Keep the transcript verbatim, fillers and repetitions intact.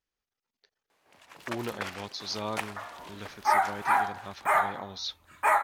Ohne ein Wort zu sagen, löffelt sie weiter ihren Haferbrei aus.